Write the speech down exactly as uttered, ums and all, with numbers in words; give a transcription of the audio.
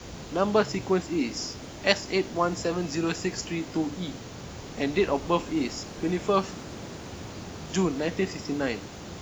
Number sequence is S eight one seven zero six three two E and date of birth is twenty-first June nineteen sixty-nine.